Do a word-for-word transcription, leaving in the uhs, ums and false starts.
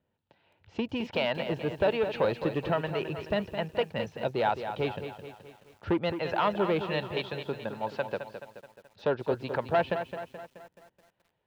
C T scan is the study of choice to determine the extent and thickness of the ossification. Treatment is observation in patients with minimal symptoms. Surgical decompression,